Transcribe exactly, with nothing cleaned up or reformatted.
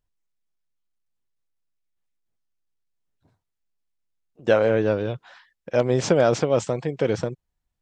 Ya veo, ya veo. A mí se me hace bastante interesante.